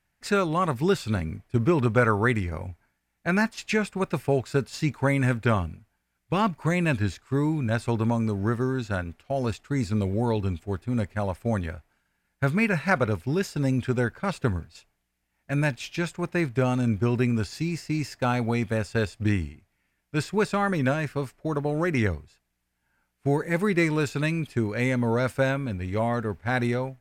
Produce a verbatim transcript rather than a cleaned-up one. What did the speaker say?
It's a lot of listening to build a better radio, and that's just what the folks at C. Crane have done. Bob Crane and his crew, nestled among the rivers and tallest trees in the world in Fortuna, California, have made a habit of listening to their customers. And that's just what they've done in building the C C Skywave S S B, the Swiss Army knife of portable radios. For everyday listening to A M or F M in the yard or patio,